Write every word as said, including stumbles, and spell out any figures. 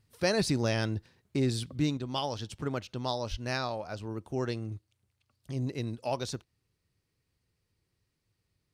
Fantasyland is being demolished. It's pretty much demolished now as we're recording in, in August, September.